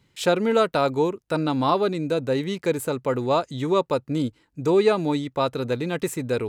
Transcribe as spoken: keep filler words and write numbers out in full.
ಶರ್ಮಿಳಾ ಟಾಗೋರ್ ತನ್ನ ಮಾವನಿಂದ ದೈವೀಕರಿಸಲ್ಪಡುವ ಯುವ ಪತ್ನಿ ದೋಯಾಮೊಯಿ ಪಾತ್ರದಲ್ಲಿ ನಟಿಸಿದ್ದರು.